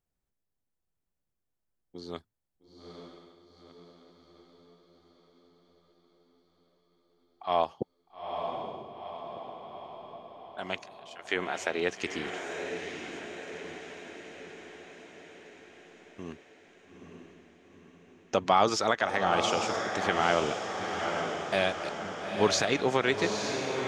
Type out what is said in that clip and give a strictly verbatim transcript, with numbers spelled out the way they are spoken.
بالظبط. اه، اماكن عشان فيهم اثريات كتير. مم. طب عاوز اسالك على حاجه، معلش اشوفك تتفق معايا ولا لا. آه، بورسعيد اوفر ريتد؟